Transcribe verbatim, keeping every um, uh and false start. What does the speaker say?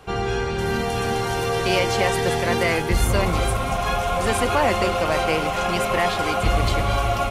Я часто страдаю бессонницей. Засыпаю только в отелях, не спрашивайте почему.